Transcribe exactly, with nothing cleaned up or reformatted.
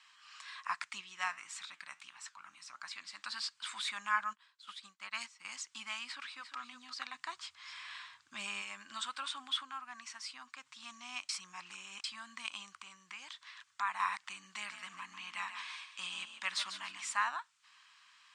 actividades recreativas, colonias de vacaciones. Entonces fusionaron sus intereses y de ahí surgió Pro Niños de la Calle. Eh, nosotros somos una organización que tiene la misión de entender para atender de manera eh, personalizada